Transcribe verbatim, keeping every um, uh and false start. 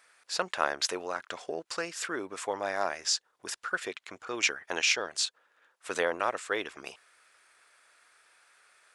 Sometimes they will act a whole play through before my eyes, with perfect composure and assurance, for they are not afraid of me.